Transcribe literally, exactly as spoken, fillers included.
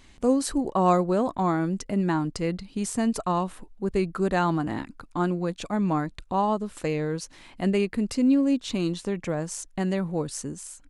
Those who are well armed and mounted he sends off with a good almanac, on which are marked all the fairs, and they continually change their dress and their horses.